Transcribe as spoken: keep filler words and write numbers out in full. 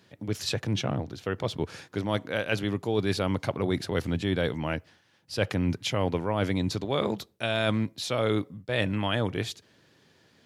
with second child. It's very possible because my uh, as we record this, I'm a couple of weeks away from the due date of my second child arriving into the world. Um, so Ben, my eldest,